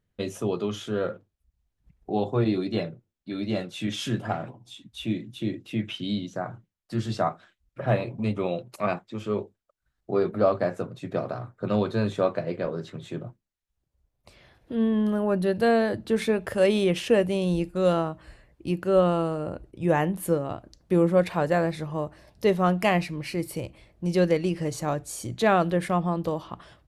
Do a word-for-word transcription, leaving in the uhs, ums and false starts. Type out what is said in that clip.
每次我都是我会有一点有一点去试探，去去去去皮一下，就是想看那种，哎呀，就是我也不知道该怎么去表达，可能我真的需要改一改我的情绪吧。嗯，我觉得就是可以设定一个一个原则，比如说吵架的时候，对方干什么事情，你就得立刻消气，这样对双方都好。